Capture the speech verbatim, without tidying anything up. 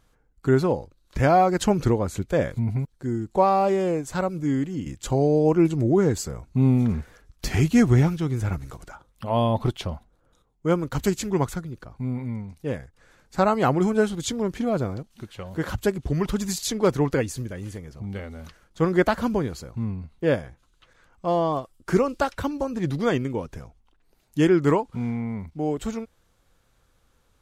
그래서 대학에 처음 들어갔을 때 그 과의 사람들이 저를 좀 오해했어요. 음. 되게 외향적인 사람인가 보다. 아, 그렇죠. 왜냐면 갑자기 친구를 막 사귀니까. 음, 음. 예. 사람이 아무리 혼자 있어도 친구는 필요하잖아요. 그렇죠. 그 갑자기 보물 터지듯이 친구가 들어올 때가 있습니다, 인생에서. 네네. 저는 그게 딱 한 번이었어요. 음. 예. 어, 그런 딱 한 번들이 누구나 있는 것 같아요. 예를 들어, 음. 뭐, 초중,